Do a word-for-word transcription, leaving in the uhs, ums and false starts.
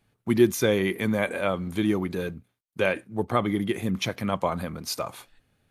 we did say in that um, video we did that we're probably going to get him checking up on him and stuff.